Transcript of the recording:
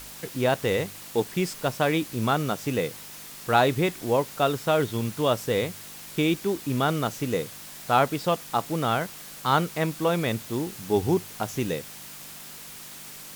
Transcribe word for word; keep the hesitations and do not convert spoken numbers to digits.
ইয়াতে অফিচ কাছাৰী ইমান নাছিলে, প্ৰাইভেট ৱৰ্ক কালচাৰ যোনটো আছে সেইটো ইমান নাছিলে, তাৰপিছত আপোনাৰ আনএমপ্লয়মেণ্টটো বহুত আছিলে।